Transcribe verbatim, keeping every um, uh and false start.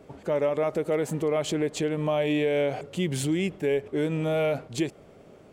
care arată care sunt orașele cele mai chibzuite în gestiune